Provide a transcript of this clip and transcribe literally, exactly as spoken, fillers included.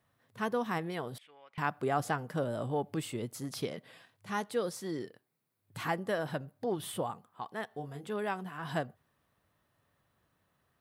他都还没有说他不要上课了或不学之前，他就是谈得很不爽。好，那我们就让他很